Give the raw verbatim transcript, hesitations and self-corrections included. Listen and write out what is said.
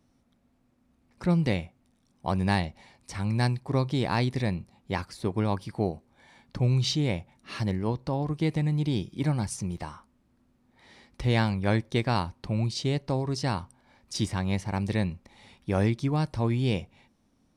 그런데 어느 날 장난꾸러기 아이들은 약속을 어기고 동시에 하늘로 떠오르게 되는 일이 일어났습니다. 태양 열 개가 동시에 떠오르자 지상의 사람들은 열기와 더위에